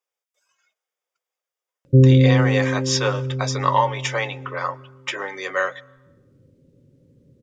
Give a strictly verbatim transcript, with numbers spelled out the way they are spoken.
The area had served as an army training ground during the American